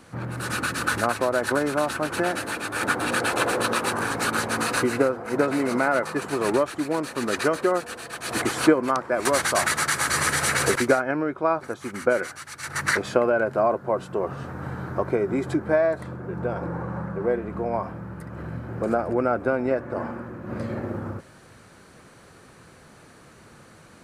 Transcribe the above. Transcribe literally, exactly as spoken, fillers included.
Knock all that glaze off like that. It, does, it doesn't even matter if this was a rusty one from the junkyard, you can still knock that rust off. If you got emery cloth, that's even better. They sell that at the auto parts stores. Okay, these two pads, they're done. They're ready to go on. But not, we're not done yet though.